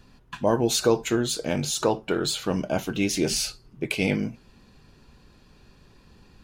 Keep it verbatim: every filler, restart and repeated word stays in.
Marble sculptures and sculptors from Aphrodisias became